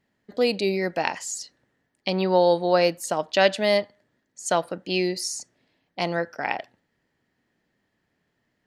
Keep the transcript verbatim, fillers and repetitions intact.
Simply do your best, and you will avoid self-judgment, self-abuse, and regret.